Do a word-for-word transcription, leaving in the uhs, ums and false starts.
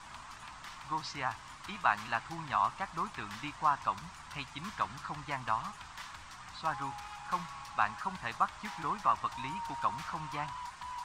Gosia, ý bạn là thu nhỏ các đối tượng đi qua cổng hay chính cổng không gian đó? Soaru, không, bạn không thể bắt chước lối vào vật lý của cổng không gian.